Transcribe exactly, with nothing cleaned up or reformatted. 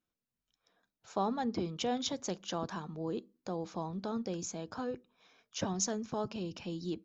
訪問團將出席座談會，到訪當地社區、創新科技企業